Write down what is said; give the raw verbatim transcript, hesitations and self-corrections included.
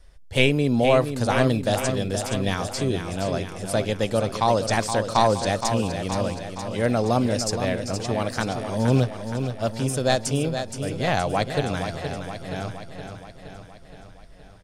Pay me more because I'm invested in this team now too. You know, like it's like if they go to college, that's their college, that team. You know, like you're an alumnus to there. Don't you want to kind of own a piece of that team? Like, yeah, why couldn't I? You know.